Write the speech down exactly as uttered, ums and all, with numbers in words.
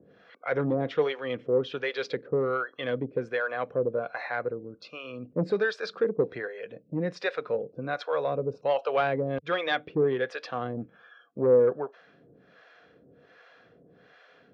either naturally reinforced or they just occur, you know, because they are now part of a, a habit or routine. And so there's this critical period, and it's difficult. And that's where a lot of us fall off the wagon. During that period, it's a time where we're